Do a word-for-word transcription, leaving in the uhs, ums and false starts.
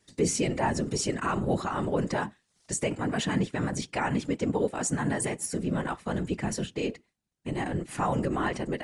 bisschen da, so ein bisschen Arm hoch, Arm runter. Das denkt man wahrscheinlich, wenn man sich gar nicht mit dem Beruf auseinandersetzt, so wie man auch vor einem Picasso steht, wenn er einen Faun gemalt hat mit